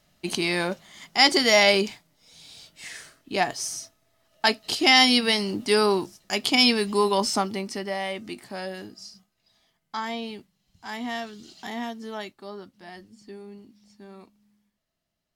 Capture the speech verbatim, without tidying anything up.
Thank you. And today, yes, I can't even do, I can't even Google something today because I, I have, I have to like go to bed soon, so